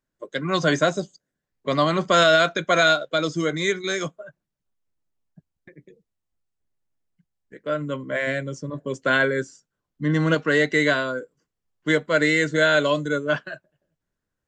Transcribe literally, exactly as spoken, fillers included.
¿por qué no nos avisaste? Cuando menos para darte para, para los souvenirs, le digo. Cuando menos, unos postales, mínimo una playa que diga, fui a París, fui a Londres, ¿verdad?